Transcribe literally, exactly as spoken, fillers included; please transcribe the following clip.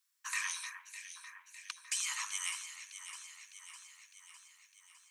พี่จะทำยังไง